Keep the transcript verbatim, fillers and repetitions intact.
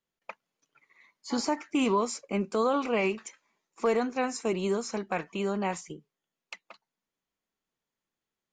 Sus activos en todo el Reich fueron transferidos al partido nazi.